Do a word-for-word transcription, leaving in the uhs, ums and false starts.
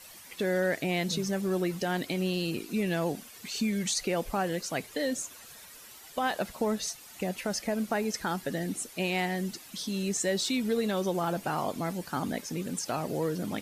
actor, and she's never really done any, you know, huge scale projects like this. But of course, you gotta trust Kevin Feige's confidence, and he says she really knows a lot about Marvel Comics and even Star Wars and like